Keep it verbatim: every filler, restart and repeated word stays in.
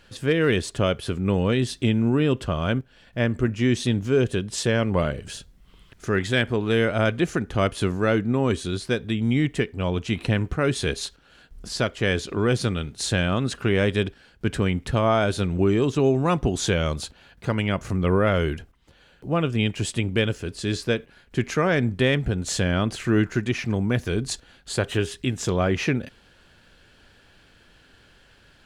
various types of noise in real time and produce inverted sound waves. For example, there are different types of road noises that the new technology can process, such as resonant sounds created between tyres and wheels, or rumple sounds coming up from the road. One of the interesting benefits is that to try and dampen sound through traditional methods, such as insulation,